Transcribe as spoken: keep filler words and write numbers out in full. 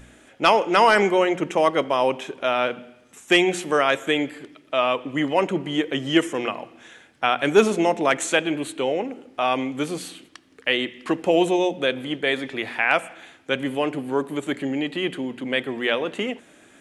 Now, now I'm going to talk about uh, things where I think uh, we want to be a year from now. Uh, and this is not like set into stone. Um, this is a proposal that we basically have that we want to work with the community to, to make a reality.